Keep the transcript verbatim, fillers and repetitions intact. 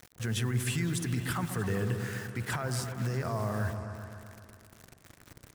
She refused to be comforted because they are